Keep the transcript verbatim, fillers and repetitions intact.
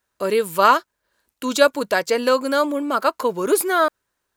अरे व्वा! तुज्या पुताचें लग्न म्हूण म्हाका खबरूच ना!